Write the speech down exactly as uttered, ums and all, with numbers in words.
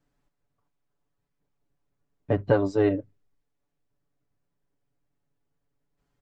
التغذية.